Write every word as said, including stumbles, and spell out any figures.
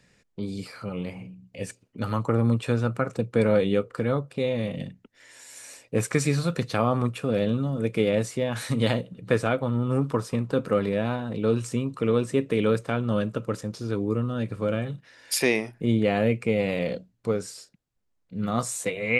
Híjole, es, no me acuerdo mucho de esa parte, pero yo creo que es que sí sospechaba mucho de él, ¿no? De que ya decía, ya empezaba con un uno por ciento de probabilidad, y luego el cinco, y luego el siete, y luego estaba el noventa por ciento seguro, ¿no? De que fuera él. Sí. Y ya de que, pues, no sé,